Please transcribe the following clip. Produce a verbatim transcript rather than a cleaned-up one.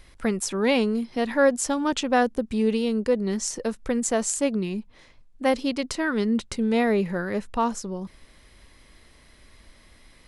Prince Ring had heard so much about the beauty and goodness of Princess Signy that he determined to marry her if possible.